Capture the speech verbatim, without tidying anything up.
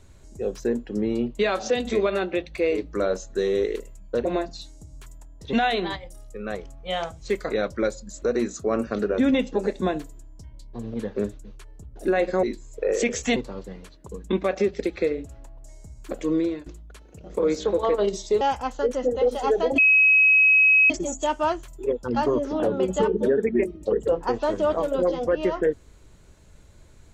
You have sent to me. Yeah, I've sent you one hundred K. Plus the... How much? Nine. Nine. Nine. Yeah. Chika. Yeah, plus that is one hundred. You need pocket money. Like how? Uh, sixteen thousand. Mpati three K. Atumia. For his pocket. Asante Asante. Chapas. Kazi nzuri umechapa. Asante wote mliochangia.